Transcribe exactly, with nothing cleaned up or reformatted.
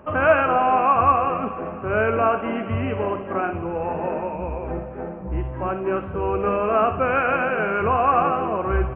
Stella di vivo splendor, Spagna sono la bella